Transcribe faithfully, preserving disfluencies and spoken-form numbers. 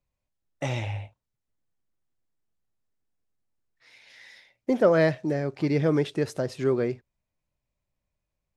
É. Então, é, né, eu queria realmente testar esse jogo aí.